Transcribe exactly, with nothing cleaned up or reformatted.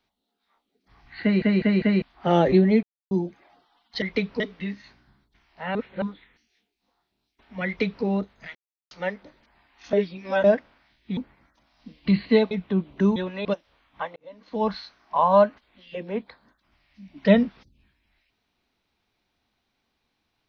Hey, hey, hey, hey. Uh, you need to Celtic like this. Have some multi-core enhancement. Say in you disable it to do enable and enforce all limit. Then